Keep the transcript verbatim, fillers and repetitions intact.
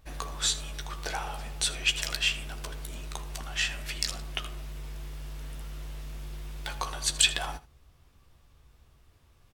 kousnítku trávy, co ještě leží na potníku po našem výletu. Nakonec přidám